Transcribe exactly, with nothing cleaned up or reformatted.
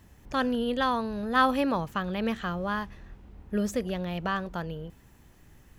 ตอนนี้ลองเล่าให้หมอฟังได้ไหมคะว่ารู้สึกยังไงบ้างตอนนี้